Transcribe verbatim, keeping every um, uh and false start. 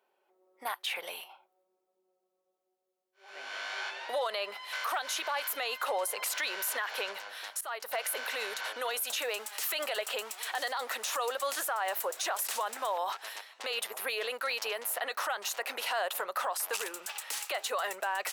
naturally. Warning, crunchy bites may cause extreme snacking. Side effects include noisy chewing, finger licking, and an uncontrollable desire for just one more. Made with real ingredients and a crunch that can be heard from across the room. Get your own bag.